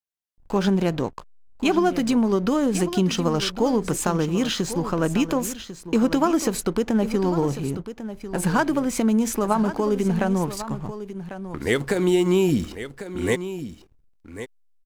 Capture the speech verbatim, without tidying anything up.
Кожен рядок. Я була тоді молодою, закінчувала школу, писала вірші, слухала Бітлз і готувалася вступити на філологію. Згадувалися мені слова Миколи Вінграновського. «Не вкам'яній, не